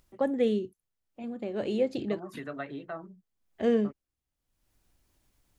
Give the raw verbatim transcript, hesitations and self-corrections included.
Quân gì? Em có thể gợi ý cho chị được. Có sử dụng gợi ý không? Ừ.